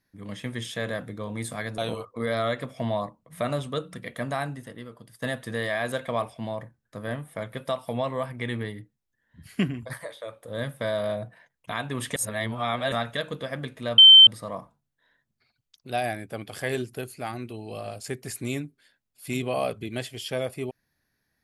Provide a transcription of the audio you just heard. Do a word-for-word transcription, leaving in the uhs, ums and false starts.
بيبقوا ماشيين في الشارع بجواميس وحاجات زي- ايوه. ويبقى راكب حمار. فانا شبطت الكلام ده عندي تقريبا كنت في تانية ابتدائي، عايز اركب على الحمار انت فاهم، فركبت على الحمار وراح جري بيا. عشان تمام. ف عندي مشكله يعني، مع الكلاب كنت بحب الكلاب بصراحه. لا يعني انت متخيل طفل عنده آه، ست سنين في بقى بيمشي في الشارع في